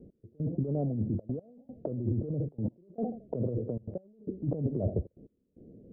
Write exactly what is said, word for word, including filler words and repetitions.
Una municipalidad con decisiones concretas, con responsables y con plazos.